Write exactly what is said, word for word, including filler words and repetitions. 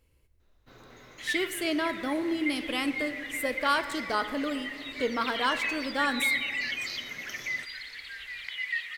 शिवसेना द'ऊं म्हीनें परैंत्त सरकार च दाखल होई ते महाराश्ट्र विधान